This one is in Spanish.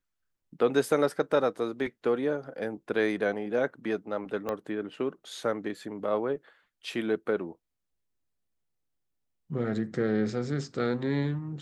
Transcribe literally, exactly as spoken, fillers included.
¿Dónde están las cataratas Victoria? Entre Irán e Irak, Vietnam del Norte y del Sur, Zambia y Zimbabue, Chile, Perú. Marica, esas están en